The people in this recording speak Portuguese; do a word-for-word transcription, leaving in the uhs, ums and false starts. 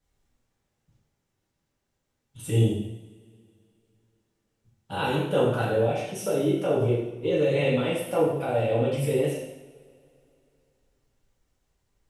Sim. Ah, então, cara, eu acho que isso aí talvez é é mais tal, é uma diferença